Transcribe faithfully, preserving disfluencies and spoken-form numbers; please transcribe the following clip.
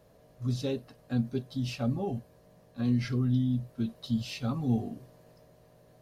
Vous êtes un petit chameau, un joli petit chameau.